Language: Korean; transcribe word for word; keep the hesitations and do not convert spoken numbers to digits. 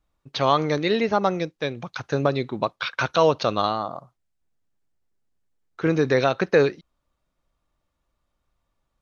저학년 일, 이, 삼 학년 때는 막 같은 반이고 막 가, 가까웠잖아. 그런데 내가 그때